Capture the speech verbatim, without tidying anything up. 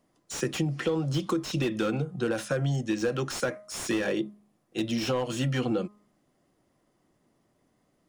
C'est une plante dicotylédone de la famille des Adoxaceae et du genre Viburnum.